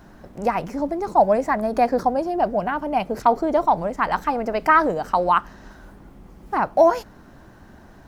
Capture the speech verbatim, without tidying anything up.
ใหญ่คือเขาเป็นเจ้าของบริษัทไงแกคือเขาไม่ใช่แบบหัวหน้าแผนกคือเขาคือเจ้าของบริษัทแล้วใครมันจะไปกล้าหือกับเขาวะแบบโอ๊ย